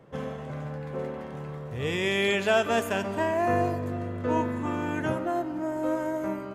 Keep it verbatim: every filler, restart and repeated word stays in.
Et j'avais sa tête